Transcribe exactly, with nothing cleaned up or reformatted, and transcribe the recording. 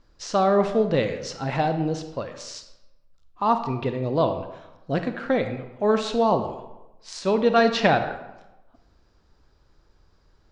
Sorrowful days I had in this place, often getting alone, like a crane or a swallow. So did I chatter,